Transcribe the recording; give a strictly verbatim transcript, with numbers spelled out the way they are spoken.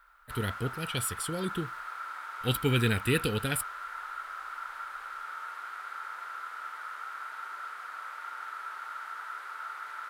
ktorá potlača sexualitu? Odpovede na tieto otázky